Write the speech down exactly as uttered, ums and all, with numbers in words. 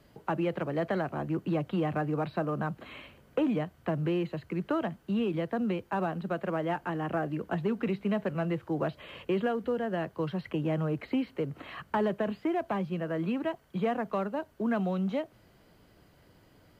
Havia treballat a la ràdio i aquí a Ràdio Barcelona. Ella també és escriptora i ella també abans va treballar a la ràdio. Es diu Cristina Fernández Cubas. És l'autora de Coses que ja no existen. A la tercera pàgina del llibre ja recorda una monja